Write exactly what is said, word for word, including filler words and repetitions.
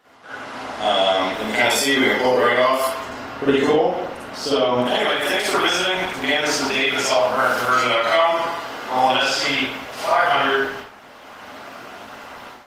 Um, and you kind of see we can pull it right off. Pretty cool. So anyway, thanks for visiting. Again, this is Dave at solid current conversion dot com. We're on S C five hundred.